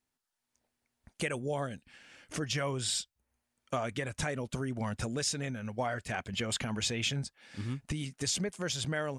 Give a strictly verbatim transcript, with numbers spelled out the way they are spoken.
get a warrant for Joe's, uh, get a Title three warrant to listen in and a wiretap in Joe's conversations. Mm-hmm. The the Smith versus Maryland